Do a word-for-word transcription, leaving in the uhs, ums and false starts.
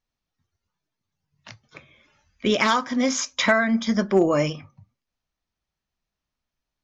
The alchemist turned to the boy.